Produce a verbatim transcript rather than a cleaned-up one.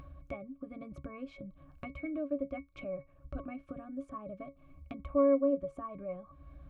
Then, with an inspiration, I turned over the deck chair, put my foot on the side of it, and tore away the side rail.